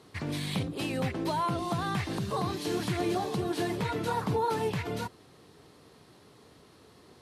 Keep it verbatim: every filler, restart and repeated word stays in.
И упала, он чужой, он чужой, он плохой.